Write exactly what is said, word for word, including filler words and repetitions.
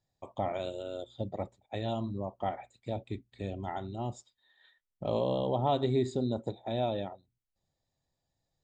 واقع آه، خبرة الحياة، من واقع احتكاكك مع الناس. آه، وهذه سنة الحياة يعني.